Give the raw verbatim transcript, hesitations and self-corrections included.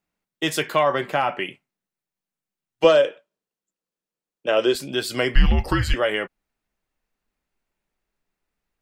it's a carbon copy. But now this this may be a little crazy right here.